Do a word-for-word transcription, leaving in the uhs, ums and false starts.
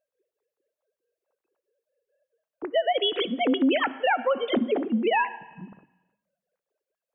Говорите за меня, работать за себя!